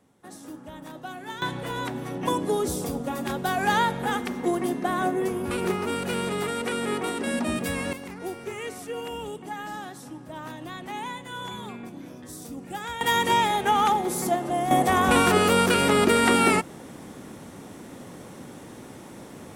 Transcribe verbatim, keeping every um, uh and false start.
Shuka na baraka, Mungu shuka na baraka, unibariki. Ukishuka, shuka na neno, shuka na neno, useme